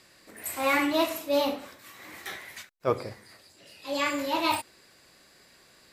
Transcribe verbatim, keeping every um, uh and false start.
I am near Spain. Okay. I am near